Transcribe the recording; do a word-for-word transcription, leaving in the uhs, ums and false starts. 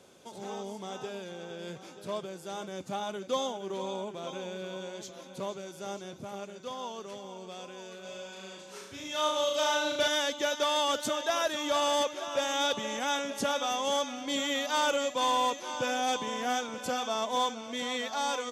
اومده تا بزنه پردو رو برش، تا بزنه پردو رو برش. بیا و قلب گدا تو دریاب، به ابی انت و امی ارباب، به ابی انت و امی ارباب.